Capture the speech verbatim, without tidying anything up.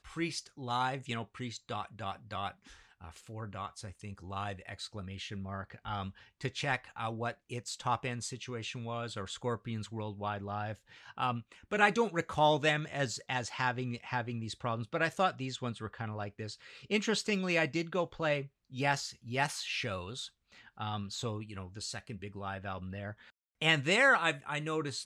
Priest Live, you know, priest dot dot dot, uh, four dots, I think, live exclamation mark, um, to check uh, what its top end situation was, or Scorpions Worldwide Live. Um, but I don't recall them as as having having these problems. But I thought these ones were kind of like this. Interestingly, I did go play Yes Yes shows. Um, so you know, the second big live album there. And there, I've, I noticed